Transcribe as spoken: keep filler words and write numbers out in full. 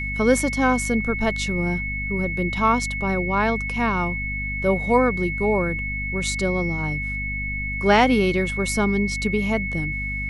Felicitas and Perpetua, who had been tossed by a wild cow, though horribly gored, were still alive. Gladiators were summoned to behead them.